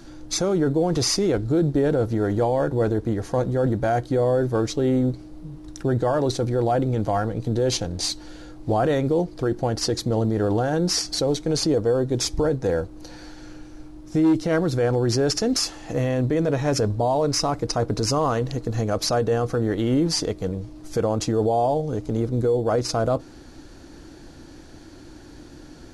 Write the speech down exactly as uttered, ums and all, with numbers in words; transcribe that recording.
So you're going to see a good bit of your yard, whether it be your front yard, your backyard, virtually regardless of your lighting environment and conditions. Wide angle, three point six millimeter lens, so it's going to see a very good spread there. The camera is vandal resistant, and being that it has a ball and socket type of design, it can hang upside down from your eaves, it can fit onto your wall, it can even go right side up.